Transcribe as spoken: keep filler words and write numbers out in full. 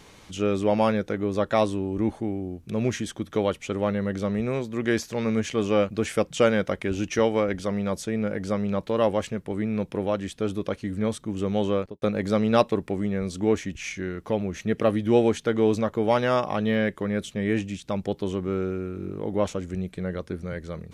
że złamanie tego zakazu ruchu no, musi skutkować przerwaniem egzaminu. Z drugiej strony myślę, że doświadczenie takie życiowe, egzaminacyjne egzaminatora właśnie powinno prowadzić też do takich wniosków, że może to ten egzaminator powinien zgłosić komuś nieprawidłowość tego oznakowania, a nie koniecznie jeździć tam po to, żeby ogłaszać wyniki negatywne egzaminu.